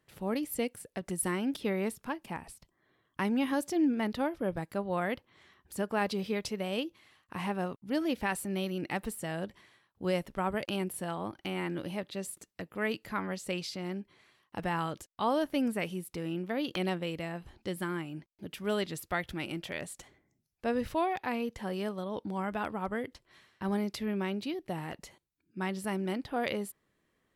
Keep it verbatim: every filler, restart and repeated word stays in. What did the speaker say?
forty-six of Design Curious Podcast. I'm your host and mentor, Rebecca Ward. I'm so glad you're here today. I have a really fascinating episode with Robert Ansel, and we have just a great conversation about all the things that he's doing, very innovative design, which really just sparked my interest. But before I tell you a little more about Robert, I wanted to remind you that my design mentor is